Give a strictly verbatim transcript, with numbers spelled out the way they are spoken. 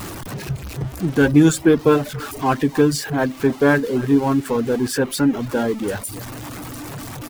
The newspaper articles had prepared everyone for the reception of the idea.